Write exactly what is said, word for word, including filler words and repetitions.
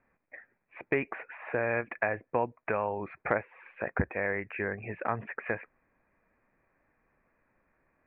Speakes served as Bob Dole's press secretary during his unsuccessful